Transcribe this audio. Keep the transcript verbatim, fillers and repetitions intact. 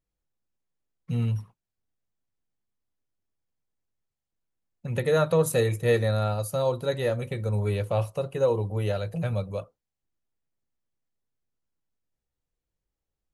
امم انت كده يعتبر سهلتها لي، انا اصلا قلت لك هي امريكا الجنوبيه، فهختار كده اوروجواي على كلامك بقى.